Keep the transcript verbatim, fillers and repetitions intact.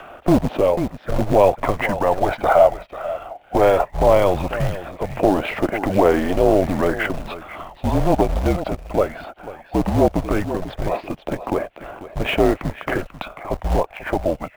south of wild country round Westerham, where miles of heath and forest stretched away in all directions, was another noted place where the robber vagrants Mustard Tickler, the Sheriff of Kent, had much trouble with